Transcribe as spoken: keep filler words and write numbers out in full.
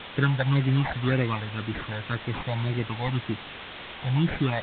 Vjerujem da mnogi nisu vjerovali da bi se takve što moglo dogoditi. Emisija